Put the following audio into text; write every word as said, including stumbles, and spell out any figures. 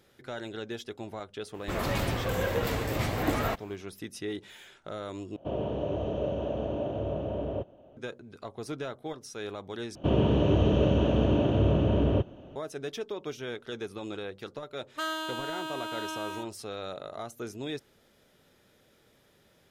care îngrădește cumva accesul la informații justiției. De, de, a căzut de acord să elaboreze. De ce totuși credeți, domnule Cheltoacă, că varianta la care s-a ajuns astăzi nu este